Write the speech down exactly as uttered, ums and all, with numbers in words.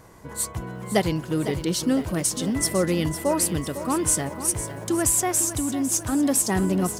that include additional questions for reinforcement of concepts to assess students' understanding of